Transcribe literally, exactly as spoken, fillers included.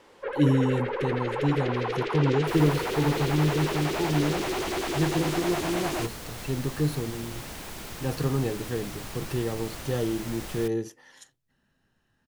Y en temas, digamos, de comida, pero Bogotá es muy rica en comida, de pronto no como la costa, siento que son gastronomías diferentes, porque digamos que hay mucho es,